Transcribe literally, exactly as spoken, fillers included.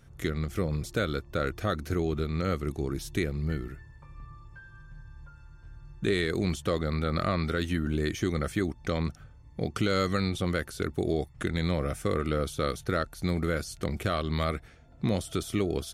från stället där taggtråden övergår i stenmur. Det är onsdagen den andra juli tjugohundrafjorton och klövern som växer på åkern i norra Förlösa strax nordväst om Kalmar måste slås